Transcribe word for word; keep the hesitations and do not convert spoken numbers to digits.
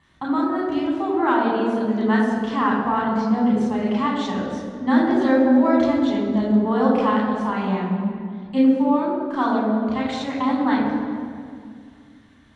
Among the beautiful varieties of the domestic cat brought into notice by the cat shows, none deserve more attention than the royal cat of Siam. In form, color, texture, and length,